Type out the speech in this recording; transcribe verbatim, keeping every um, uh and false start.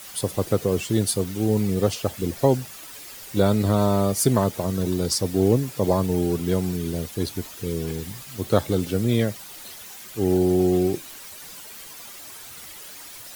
صفحة ثلاثة وعشرين صابون يرشح بالحب، لأنها سمعت عن الصابون طبعا، واليوم الفيسبوك متاح للجميع، و